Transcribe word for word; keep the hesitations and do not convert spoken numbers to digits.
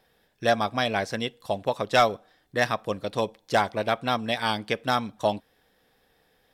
และหมากไม้หลายชนิดของพวกเขาเจ้าได้รับผลกระทบจากระดับน้ำในอ่างเก็บน้ำของ